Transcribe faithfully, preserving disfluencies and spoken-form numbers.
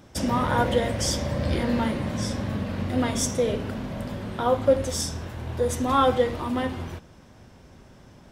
Small objects and my and my stick. I'll put this the small object on my